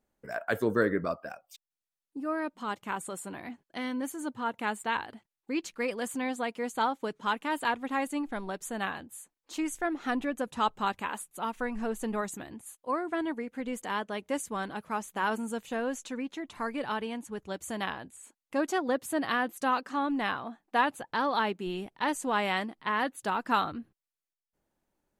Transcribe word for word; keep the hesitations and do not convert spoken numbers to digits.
that. I feel very good about that. You're a podcast listener, and this is a podcast ad. Reach great listeners like yourself with podcast advertising from Libsyn Ads. Choose from hundreds of top podcasts offering host endorsements, or run a reproduced ad like this one across thousands of shows to reach your target audience with Libsyn Ads. Go to libsyn ads dot com now. That's L I B S Y N ads dot com.